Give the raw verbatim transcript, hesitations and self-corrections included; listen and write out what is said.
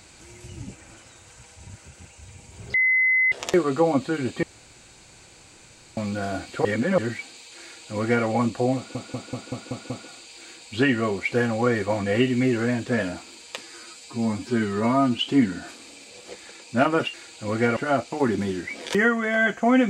We're going through the two on uh, twenty millimeters, and we got a one point zero standing wave on the eighty meter antenna going through Ron's tuner. Now let's, and we got to try forty meters. Here we are, twenty